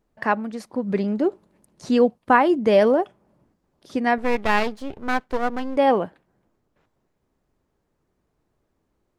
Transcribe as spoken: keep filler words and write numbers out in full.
acabam descobrindo que o pai dela, que na verdade matou a mãe dela.